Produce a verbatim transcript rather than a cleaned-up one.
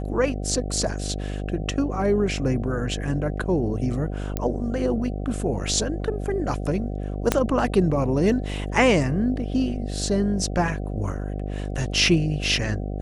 great success to two Irish labourers and a coal heaver only a week before. Sent him for nothing, with a blacking bottle in, and he sends back word that she shan't